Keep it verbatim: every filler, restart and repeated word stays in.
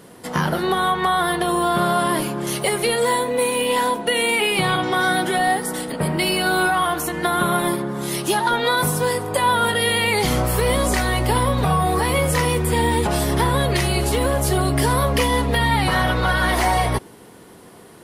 Out of my mind, oh why? If you let me, I'll be out of my dress and into your arms tonight. Yeah, I'm lost without it. Feels like I'm always waiting. I need you to come get me out of my head.